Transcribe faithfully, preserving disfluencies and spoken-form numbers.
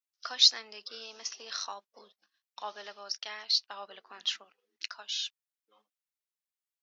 کاش زندگی مثل یه خواب بود، قابل بازگشت و قابل کنترل. کاش